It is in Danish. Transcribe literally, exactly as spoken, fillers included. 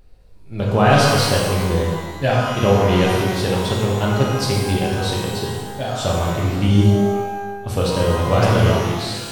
Maguires erstatning med ja. et år mere, fordi selvom så er nogle andre ting, vi adresserer til, ja. som man kan lige at få stadig Maguire eller